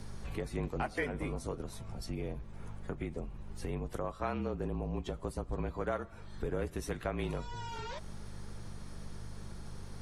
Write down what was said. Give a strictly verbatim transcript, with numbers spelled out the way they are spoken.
que ha sido incondicional con nosotros. Así que, repito, seguimos trabajando, tenemos muchas cosas por mejorar, pero este es el camino.